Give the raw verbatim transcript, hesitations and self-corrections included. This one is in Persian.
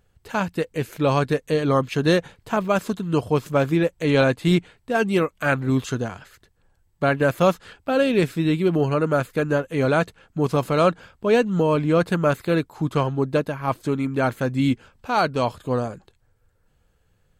تحت اصلاحات اعلام شده توسط نخست وزیر ایالتی دنیل اندروز شده است. بر این اساس برای رسیدگی به بحران مسکن در ایالت، مسافران باید مالیات مسکن کوتاه مدت هفت و نیم درصدی پرداخت کنند.